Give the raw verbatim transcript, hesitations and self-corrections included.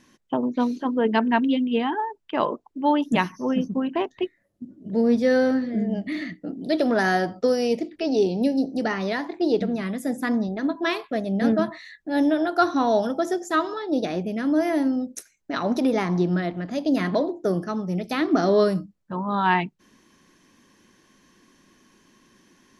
xong xong xong rồi ngắm ngắm nghiêng nghía, kiểu vui nhỉ, vui vui phết, thích. Vui chứ. Ừ. Nói chung là tôi thích cái gì như như bà vậy đó, thích cái gì trong nhà nó xanh xanh, nhìn nó mát mát và nhìn nó Ừ. có nó, nó có hồn, nó có sức sống á, như vậy thì nó mới mới ổn, chứ đi làm gì mệt mà thấy cái nhà bốn bức tường không thì nó chán bà ơi. Đúng rồi.